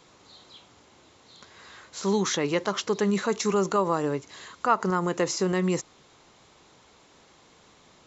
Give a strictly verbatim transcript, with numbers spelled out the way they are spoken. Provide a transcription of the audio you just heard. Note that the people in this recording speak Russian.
Слушай, я так что-то не хочу разговаривать. Как нам это все на место?